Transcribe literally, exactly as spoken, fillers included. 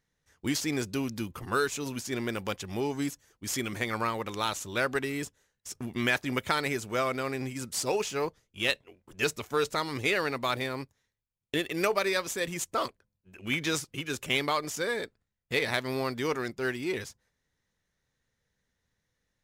We've seen this dude do commercials. We've seen him in a bunch of movies. We've seen him hanging around with a lot of celebrities. Matthew McConaughey is well known and he's social, yet this is the first time I'm hearing about him. And, and nobody ever said he stunk. We just he just came out and said, hey, I haven't worn deodorant in thirty years.